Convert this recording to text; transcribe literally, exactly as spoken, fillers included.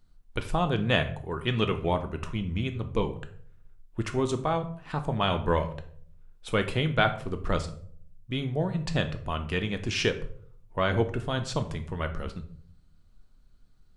but found a neck or inlet of water between me and the boat, which was about half a mile broad. So I came back for the present, being more intent upon getting at the ship, where I hoped to find something for my present.